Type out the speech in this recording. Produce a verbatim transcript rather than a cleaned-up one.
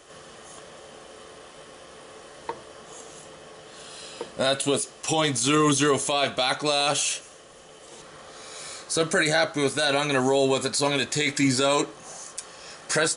That's with zero point zero zero five backlash. So I'm pretty happy with that. I'm going to roll with it. So I'm going to take these out, press